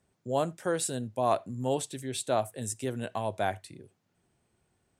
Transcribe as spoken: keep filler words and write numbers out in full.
One person bought most of your stuff and has given it all back to you.